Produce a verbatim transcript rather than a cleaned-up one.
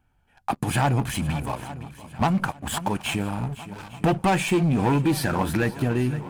A pořád ho přibývalo. Mamka uskočila, poplašení holuby se rozletěly